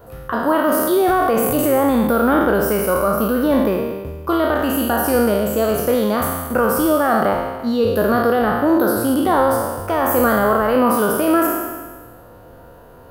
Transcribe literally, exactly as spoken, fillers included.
Acuerdos y debates que se dan en torno al proceso constituyente, con la participación de Alicia Vesperina, Rocío Gambra y Héctor Maturana junto a sus invitados. Cada semana abordaremos los temas